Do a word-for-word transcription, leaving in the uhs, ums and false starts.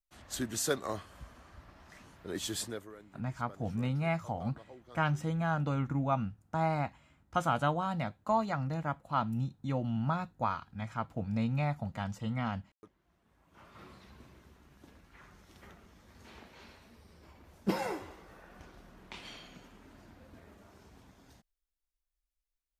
to the center and it's just never ending นะครับผมในแง่ของการใช้งานโดยรวมแต่ภาษาจาว่าเนี่ยก็ยังได้รับความนิยมมากกว่านะครับผมในแง่ของการใช้งาน